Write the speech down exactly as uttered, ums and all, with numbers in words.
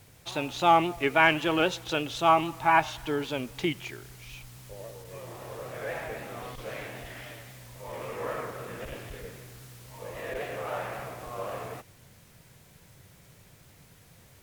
and some evangelists and some pastors and teachers.